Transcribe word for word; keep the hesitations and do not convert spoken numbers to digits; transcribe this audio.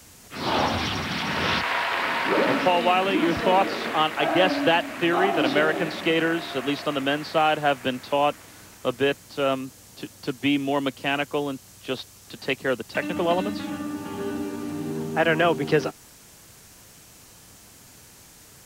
Paul Wiley, your thoughts on, I guess, that theory that American skaters, at least on the men's side, have been taught a bit um, to, to be more mechanical and just to take care of the technical elements? I don't know, because